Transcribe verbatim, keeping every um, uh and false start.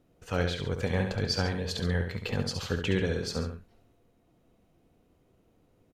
sympathizer with the anti-Zionist American Council for Judaism.